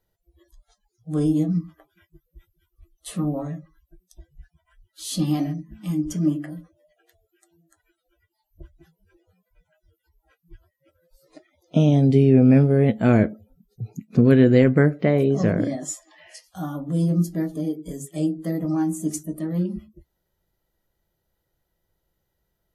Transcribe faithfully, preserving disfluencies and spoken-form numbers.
William, Troy, Shannon, and Tamika. And do you remember it, or what are their birthdays? Oh, or yes. Uh, William's birthday is eight thirty-one sixty-three.